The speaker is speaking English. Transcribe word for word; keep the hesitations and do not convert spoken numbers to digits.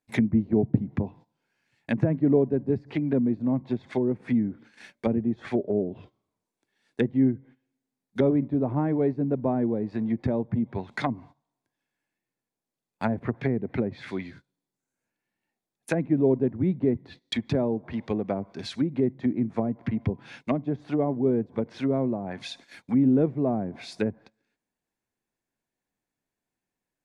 can be your people. And thank you, Lord, that this kingdom is not just for a few, but it is for all. That you go into the highways and the byways and you tell people, come, I have prepared a place for you. Thank you, Lord, that we get to tell people about this. We get to invite people, not just through our words, but through our lives. We live lives that